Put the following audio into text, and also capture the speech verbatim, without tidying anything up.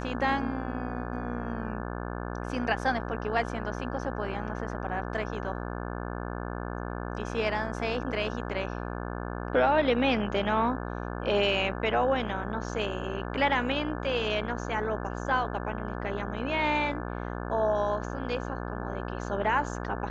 así tan sin razones, porque igual siendo cinco se podían, no sé, separar tres y dos. Y si eran seis, tres y tres. Probablemente, ¿no? Eh, pero bueno, no sé, claramente, no sé, algo pasado, capaz no les caía muy bien, o son de esas como de que sobrás, capaz